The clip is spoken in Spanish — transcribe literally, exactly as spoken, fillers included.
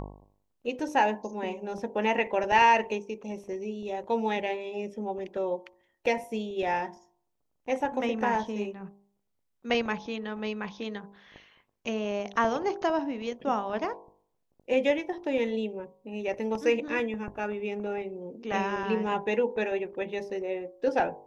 Y tú sabes cómo es, no se pone a recordar qué hiciste ese día, cómo era en ese momento, qué hacías, esas Me cositas así. imagino, me imagino, me imagino. Eh, ¿a dónde estabas viviendo ahora? Eh, yo ahorita estoy en Lima, eh, ya tengo seis Ujú, años acá viviendo en, en Lima, claro. Perú, pero yo pues yo soy de, tú sabes.